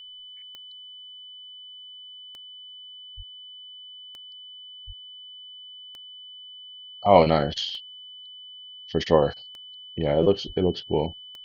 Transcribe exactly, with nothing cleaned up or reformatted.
Oh, nice. For sure. Yeah, it looks it looks cool.